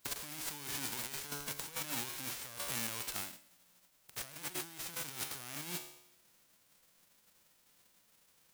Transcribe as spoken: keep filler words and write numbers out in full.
Cleaning Solutions will get your equipment looking sharp in no time. Try to get resurface if it's grimy.